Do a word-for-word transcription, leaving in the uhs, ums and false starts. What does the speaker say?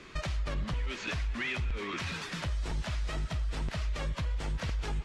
Music reload.